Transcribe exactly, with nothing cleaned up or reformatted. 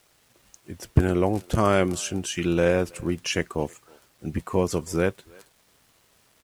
It's been a long time since she last read Chekhov, and because of that